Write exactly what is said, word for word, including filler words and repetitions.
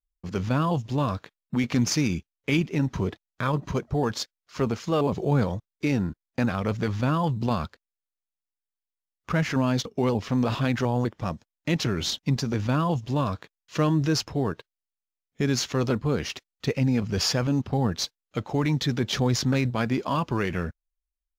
of the valve block, we can see eight input-output ports for the flow of oil in and out of the valve block. Pressurized oil from the hydraulic pump enters into the valve block from this port. It is further pushed to any of the seven ports, according to the choice made by the operator.